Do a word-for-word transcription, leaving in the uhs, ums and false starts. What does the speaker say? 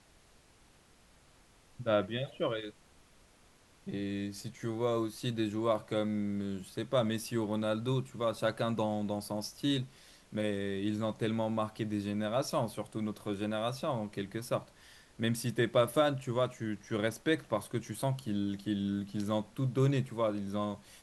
Bah, bien sûr. Et, et si tu vois aussi des joueurs comme, euh, je sais pas, Messi ou Ronaldo, tu vois, chacun dans, dans son style, mais ils ont tellement marqué des générations, surtout notre génération en quelque sorte. Même si t'es pas fan, tu vois, tu, tu respectes parce que tu sens qu'ils qu'ils, qu'ils ont tout donné, tu vois. Ils ont,